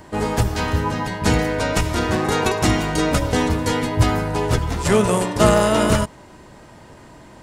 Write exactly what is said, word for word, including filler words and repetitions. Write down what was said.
Yolunda